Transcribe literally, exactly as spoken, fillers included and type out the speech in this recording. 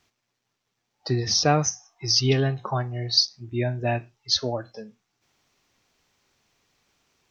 To the south is Yealand Conyers and beyond that is Wharton.